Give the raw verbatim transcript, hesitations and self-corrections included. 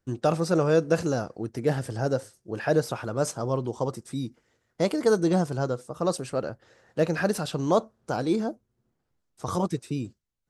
انت تعرف مثلا لو هي داخله واتجاهها في الهدف والحارس راح لمسها برضه وخبطت فيه، هي كده كده اتجاهها في الهدف فخلاص مش فارقه. لكن الحارس عشان نط عليها فخبطت فيه.